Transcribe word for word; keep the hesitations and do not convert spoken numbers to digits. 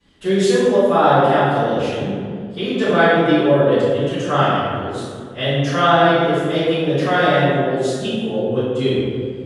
To simplify calculation, he divided the orbit into triangles and tried if making the triangles equal would do.